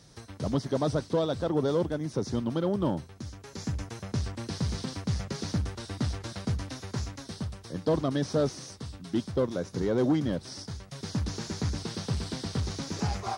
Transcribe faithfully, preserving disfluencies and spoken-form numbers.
La música más actual a cargo de la organización número uno. En tornamesas, Víctor, la estrella de Winners.